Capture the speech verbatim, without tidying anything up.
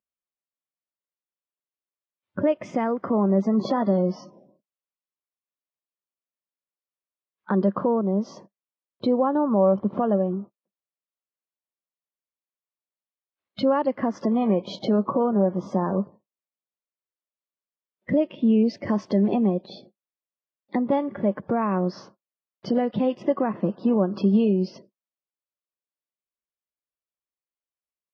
Click cell corners and shadows. Under corners, do one or more of the following. To add a custom image to a corner of a cell, click Use Custom Image, and then click Browse to locate the graphic you want to use.